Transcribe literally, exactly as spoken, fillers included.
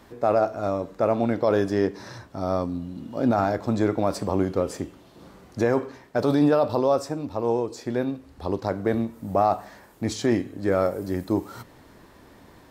তারা তারা মনে করে যে না এখন যেরকম আছি ভালোই তো আছি। যাই হোক, এতদিন যারা ভালো আছেন, ভালো ছিলেন, ভালো থাকবেন, বা নিশ্চয়ই যেহেতু